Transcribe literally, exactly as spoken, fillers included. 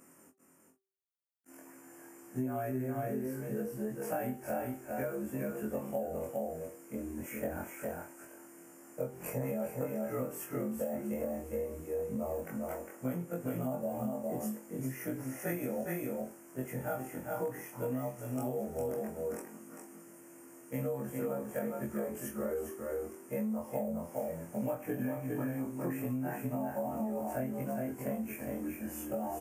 The idea is that the tape goes into the hole in the shaft. Okay, I put the screw back in. No, no. When you put the knob on, you should feel that you have to push the knob forward in order to locate the great screw in the hole. And what you're doing when you're pushing that knob on, you're taking the tension to start.